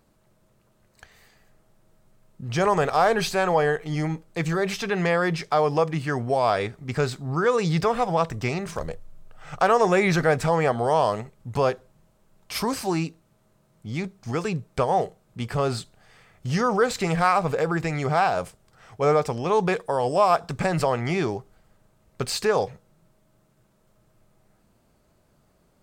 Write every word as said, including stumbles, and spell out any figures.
Gentlemen, I understand why you're, you, if you're interested in marriage, I would love to hear why, because really, you don't have a lot to gain from it. I know the ladies are going to tell me I'm wrong, but truthfully, you really don't, because you're risking half of everything you have. Whether that's a little bit or a lot depends on you, but still.